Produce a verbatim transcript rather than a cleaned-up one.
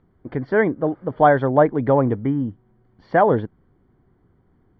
considering the, the Flyers are likely going to be sellers